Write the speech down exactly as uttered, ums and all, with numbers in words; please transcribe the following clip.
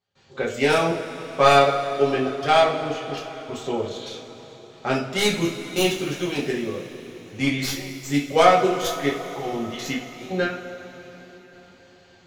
ocasião para homenagearmos os professores, antigos ministros do interior, dirigentes e quadros que, com disciplina